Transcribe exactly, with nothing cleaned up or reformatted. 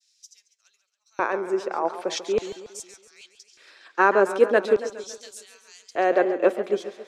an sich auch verstehen. Aber es geht natürlich nicht, äh, dann öffentlich